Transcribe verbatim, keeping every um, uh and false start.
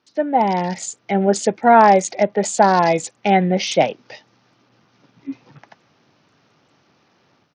the mass and was surprised at the size and the shape.